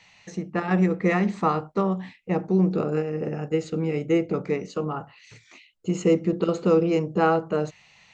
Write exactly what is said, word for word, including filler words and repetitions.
universitario che hai fatto e appunto eh, adesso mi hai detto che insomma ti sei piuttosto orientata